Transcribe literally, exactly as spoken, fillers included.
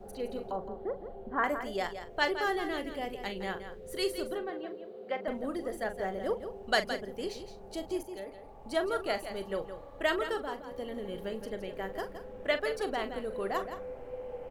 administrative officer, భారతీయ పరిపాలనాధికారి అయిన శ్రీ సుబ్రహ్మణ్యం గత మూడు దశాబ్దాలలో మధ్యప్రదేశ్, ఛత్తీస్గఢ్, జమ్మూ కాశ్మీర్లో ప్రముఖ బాధ్యతలను నిర్వహించడమే కాక ప్రపంచ బ్యాంకులో కూడా